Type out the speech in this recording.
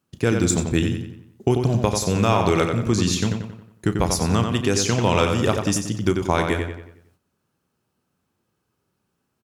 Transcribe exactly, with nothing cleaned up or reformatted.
de son pays, autant par son art de la composition que par son implication dans la vie artistique de Prague.